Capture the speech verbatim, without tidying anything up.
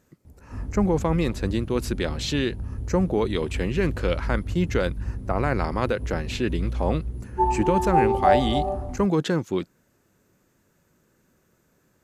中国方面曾经多次表示，中国有权认可和批准达赖喇嘛的转世灵童。许多藏人怀疑中国政府